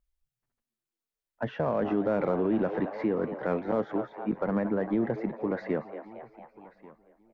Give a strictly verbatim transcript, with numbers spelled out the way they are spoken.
Això ajuda a reduir la fricció entre els ossos i permet la lliure circulació.